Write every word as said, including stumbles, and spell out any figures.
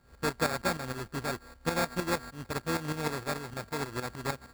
cerca de la cama en el hospital. Todas ellas proceden de uno de los barrios más pobres de la ciudad